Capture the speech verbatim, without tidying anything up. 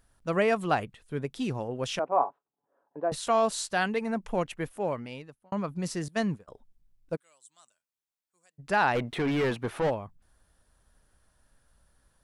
The ray of light through the keyhole was shut off, and I saw standing in the porch before me the form of Missus Benville, the girl's mother, who had died two years before.